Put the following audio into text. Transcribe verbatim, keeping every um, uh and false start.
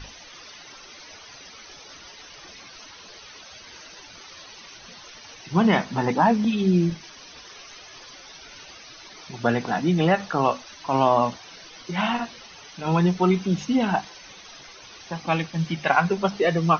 Cuman ya balik lagi, balik lagi ngeliat kalau kalau ya namanya politisi ya, setiap kali pencitraan tuh pasti ada mak